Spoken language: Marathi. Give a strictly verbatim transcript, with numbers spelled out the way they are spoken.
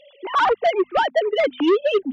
स्वातंत्र्याची